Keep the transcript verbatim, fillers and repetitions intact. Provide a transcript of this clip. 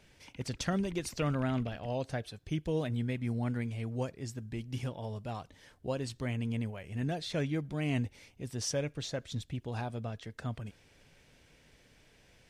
It's a term that gets thrown around by all types of people, and you may be wondering, hey, what is the big deal all about? What is branding anyway? In a nutshell, your brand is the set of perceptions people have about your company.